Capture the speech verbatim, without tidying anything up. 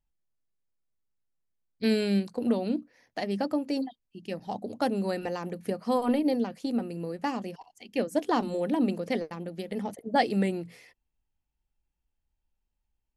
Ừm, cũng đúng. Tại vì các công ty này thì kiểu họ cũng cần người mà làm được việc hơn ấy, nên là khi mà mình mới vào thì họ sẽ kiểu rất là muốn là mình có thể làm được việc nên họ sẽ dạy mình.